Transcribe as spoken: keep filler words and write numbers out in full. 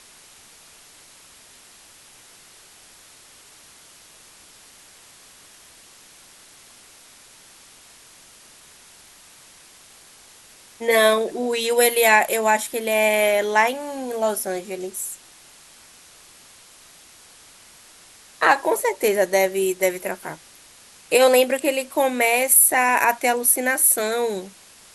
Não, o Will, ele, a- eu acho que ele é lá em Los Angeles. Ah, com certeza deve, deve trocar. Eu lembro que ele começa a ter alucinação.